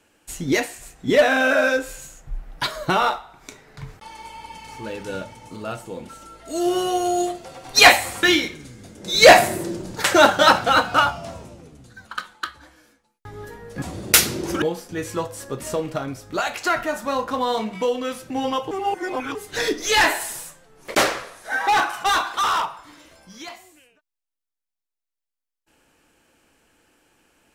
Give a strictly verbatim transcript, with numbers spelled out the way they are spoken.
Yes! Yes! Play the last ones. Ooh! Yes! See! Yes! Mostly slots, but sometimes blackjack as well. Come on! Bonus! Monopoly! Yes!